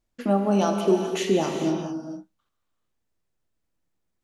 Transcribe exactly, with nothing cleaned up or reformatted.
为什么要喂羊皮，我不吃羊呢？